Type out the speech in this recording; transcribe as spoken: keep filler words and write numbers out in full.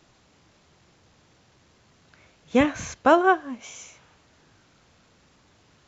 я спалась